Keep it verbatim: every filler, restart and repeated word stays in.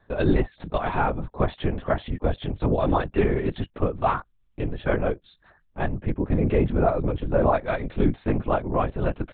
a list that I have of questions, gratitude questions. So what I might do is just put that in the show notes, and people can engage with that as much as they like. That includes things like write a letter to